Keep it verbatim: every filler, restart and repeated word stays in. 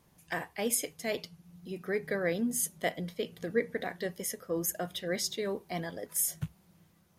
are aseptate eugregarines that infect the reproductive vesicles of terrestrial annelids.